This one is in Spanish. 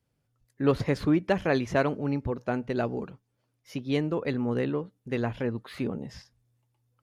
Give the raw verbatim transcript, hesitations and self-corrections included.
Los jesuitas realizaron una importante labor, siguiendo el modelo de las reducciones.